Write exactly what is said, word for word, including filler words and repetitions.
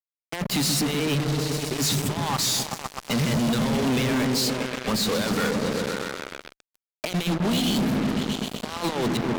to say is false and had no merits whatsoever. And may we follow the